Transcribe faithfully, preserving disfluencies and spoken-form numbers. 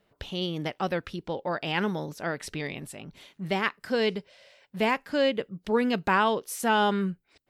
pain that other people or animals are experiencing. That could, that could bring about some